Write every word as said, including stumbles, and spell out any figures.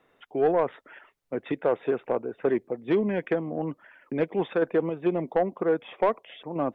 skolās vai citās iestādēs arī par dzīvniekiem un neklusēt, ja mēs zinām konkrētus faktus, runāt